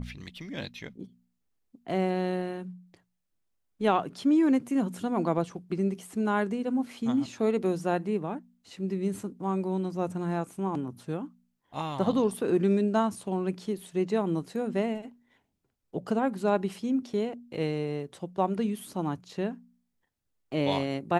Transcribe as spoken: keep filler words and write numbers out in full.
Filmi kim yönetiyor? Ee, Ya kimi yönettiğini hatırlamıyorum, galiba çok bilindik isimler değil ama filmin Aha. şöyle bir özelliği var. Şimdi Vincent Van Gogh'un zaten hayatını anlatıyor. Daha Aa. doğrusu ölümünden sonraki süreci anlatıyor ve o kadar güzel bir film ki e, toplamda yüz sanatçı Vay. e,